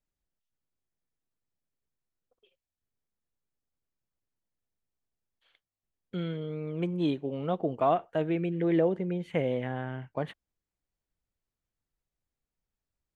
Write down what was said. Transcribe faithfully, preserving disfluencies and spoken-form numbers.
Ừm, mình nghĩ cũng nó cũng có, tại vì mình nuôi lâu thì mình sẽ à, quan